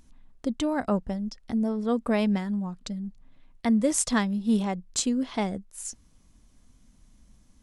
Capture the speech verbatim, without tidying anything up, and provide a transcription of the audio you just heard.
The door opened, and the little gray man walked in, and this time he had two heads.